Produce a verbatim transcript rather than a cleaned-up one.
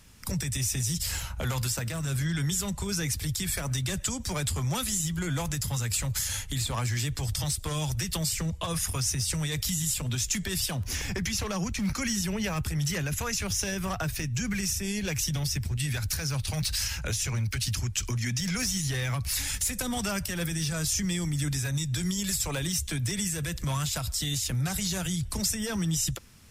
ont été saisis. Lors de sa garde à vue, le mis en cause a expliqué faire des gâteaux pour être moins visible lors des transactions. Il sera jugé pour transport, détention, offre, cession et acquisition de stupéfiants. Et puis sur la route, une collision hier après-midi à La Forêt-sur-Sèvre a fait deux blessés. L'accident s'est produit vers treize heures trente sur une petite route au lieu dit Lozisière. C'est un mandat qu'elle avait déjà assumé au milieu des années deux mille sur la liste d'Elisabeth Morin-Chartier. Marie Jarry, conseillère municipale.